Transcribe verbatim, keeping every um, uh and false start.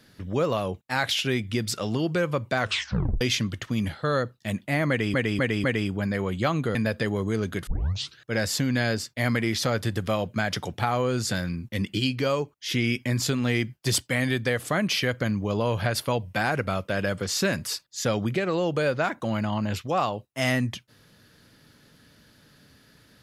Willow actually gives a little bit of a backstory relation between her and Amity, Amity, Amity when they were younger, and that they were really good friends. But as soon as Amity started to develop magical powers and an ego, she instantly disbanded their friendship, and Willow has felt bad about that ever since. So we get a little bit of that going on as well. And